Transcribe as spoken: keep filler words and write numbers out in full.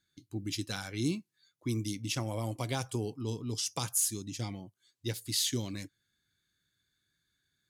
pubblicitari, quindi diciamo avevamo pagato lo, lo spazio diciamo di affissione